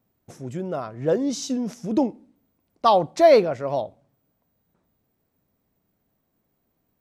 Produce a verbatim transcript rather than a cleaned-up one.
府军呢人心浮动，到这个时候，